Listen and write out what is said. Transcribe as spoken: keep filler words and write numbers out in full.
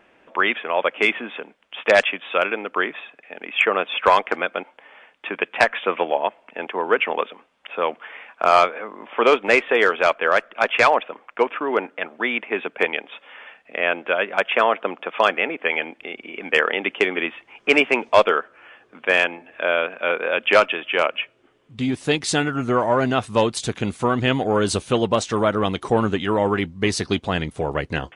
briefs and all the cases and statutes cited in the briefs, and he's shown a strong commitment to the text of the law and to originalism. So uh, for those naysayers out there, I, I challenge them. Go through and, and read his opinions. And I, I challenge them to find anything in, in there indicating that he's anything other than uh, a, a judge's judge. Do you think, Senator, there are enough votes to confirm him, or is a filibuster right around the corner that you're already basically planning for right now?